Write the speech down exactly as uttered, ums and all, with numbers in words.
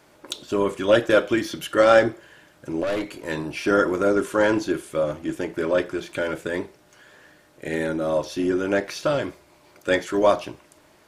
So if you like that, please subscribe and like and share it with other friends if uh, you think they like this kind of thing. And I'll see you the next time. Thanks for watching.